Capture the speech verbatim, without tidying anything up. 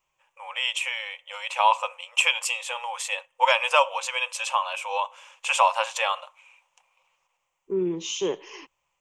努力去有一条很明确的晋升路线。我感觉在我这边的职场来说，至少它是这样的。嗯，是。